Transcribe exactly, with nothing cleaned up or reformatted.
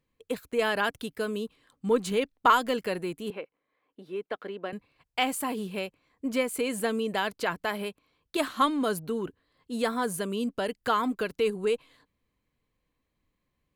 اختیارات کی کمی مجھے پاگل کر دیتی ہے۔ یہ تقریباً ایسا ہی ہے جیسے زمیندار چاہتا ہے کہ ہم مزدور یہاں زمین پر کام کرتے ہوئے